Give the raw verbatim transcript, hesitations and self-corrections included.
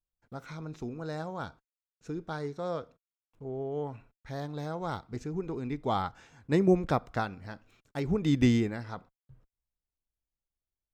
ราคามันสูงมาแล้วอ่ะซื้อไปก็โอ้แพงแล้วอ่ะไปซื้อหุ้นตัวอื่นดีกว่าในมุมกลับกันฮะไอ้หุ้นดีๆนะครับ